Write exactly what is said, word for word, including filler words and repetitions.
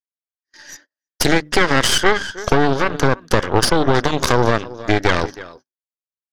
Тилекке каршы коюлган талаптар ошол бойдон калган, — деди ал.